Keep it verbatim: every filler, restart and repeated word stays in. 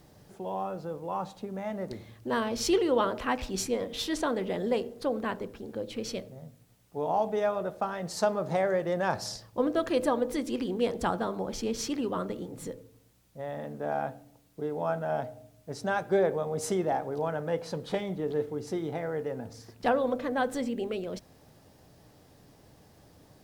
flaws of lost humanity. 那希律王他体现世上的人类重大的品格缺陷。We'll all be able to find some of Herod in us. 我们都可以在我们自己里面找到某些希律王的影子。And uh, we want to. It's not good when we see that. We want to make some changes if we see Herod in us. 假如我们看到自己里面有